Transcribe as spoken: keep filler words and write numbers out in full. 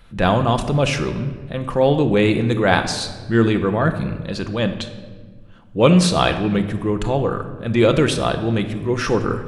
down off the mushroom and crawled away in the grass, merely remarking as it went, "One side will make you grow taller, and the other side will make you grow shorter."